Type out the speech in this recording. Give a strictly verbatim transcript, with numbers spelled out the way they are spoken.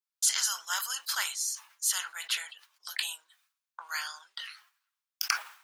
"This is a lovely place," said Richard, looking round.